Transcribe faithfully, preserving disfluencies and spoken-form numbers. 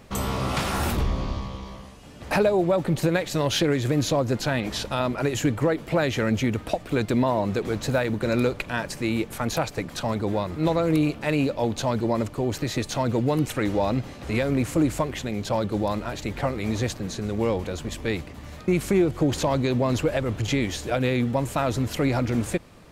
Hello and welcome to the next in our series of Inside the Tanks, um, and it's with great pleasure and due to popular demand that we're, today we're going to look at the fantastic Tiger One. Not only any old Tiger One, of course, this is Tiger one thirty-one, the only fully functioning Tiger One actually currently in existence in the world as we speak. The few, of course, Tiger Ones were ever produced, only one thousand three hundred fifty.